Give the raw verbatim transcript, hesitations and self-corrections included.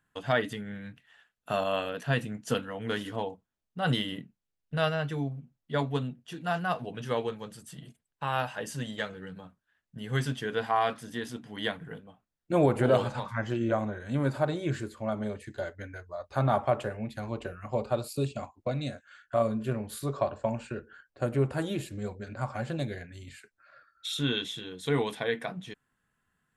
他已经呃他已经整容了以后，那你那那就要问，就那那我们就要问问自己，他还是一样的人吗？你会是觉得他直接是不一样的人吗？那我觉得和他我还是一样的人，因为他的意识从来没有去改变，对吧？他哪怕整容前和整容后，他的思想和观念，还有这种思考的方式，他就他意识没有变，他还是那个人的意识。是是，所以我才感觉。